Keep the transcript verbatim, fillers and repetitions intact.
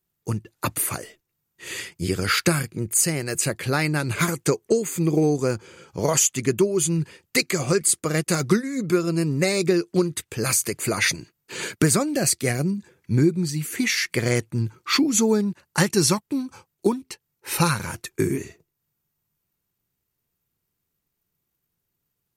und Abfall. Ihre starken Zähne zerkleinern harte Ofenrohre, rostige Dosen, dicke Holzbretter, Glühbirnen, Nägel und Plastikflaschen. Besonders gern mögen sie Fischgräten, Schuhsohlen, alte Socken und Fahrradöl.